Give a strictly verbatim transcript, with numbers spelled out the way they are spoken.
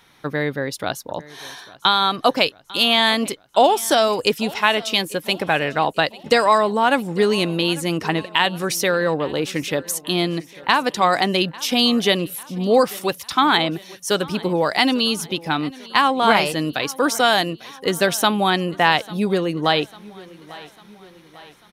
are very, very stressful. Very, very stressful. Um, okay. And also, if you've had a chance to think about it at all, but there are a lot of really amazing kind of adversarial relationships in Avatar, and they change and morph with time. So the people who are enemies become allies right. and vice versa. And is there someone that you really like